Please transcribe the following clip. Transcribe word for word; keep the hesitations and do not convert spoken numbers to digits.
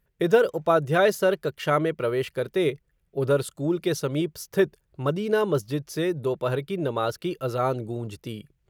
इधर उपाध्याय सर कक्षा में प्रवेश करते, उधर स्कूल के समीप स्थित, मदीना मस्जिद से, दोपहर की नमाज़ की अज़ान गूंजती